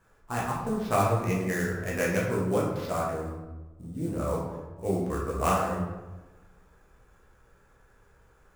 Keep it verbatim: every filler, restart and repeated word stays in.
I often saw him in here, and I never once saw him, you know, over the line.